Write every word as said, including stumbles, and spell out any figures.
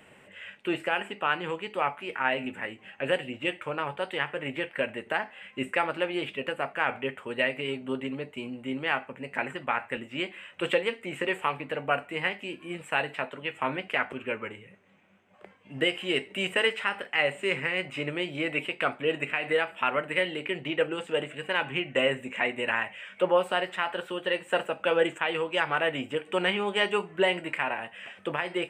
तो इस कारण से पानी होगी तो आपकी आएगी भाई। अगर रिजेक्ट होना होता तो यहाँ पर रिजेक्ट कर देता। इसका मतलब ये स्टेटस आपका अपडेट हो जाएगा एक दो दिन में, तीन दिन में। आप अपने काले से बात कर लीजिए। तो चलिए तीसरे फॉर्म की तरफ बढ़ते हैं कि इन सारे छात्रों के फॉर्म में क्या कुछ गड़बड़ी है। देखिए तीसरे छात्र ऐसे हैं जिनमें ये देखिए कंप्लीट दिखाई दे रहा है, फॉरवर्ड दिखाई, लेकिन डी डब्ल्यू एस वेरिफिकेशन अभी डैश दिखाई दे रहा है। तो बहुत सारे छात्र सोच रहे हैं कि सर सबका वेरीफाई हो गया, हमारा रिजेक्ट तो नहीं हो गया जो ब्लैंक दिखा रहा है। तो भाई देख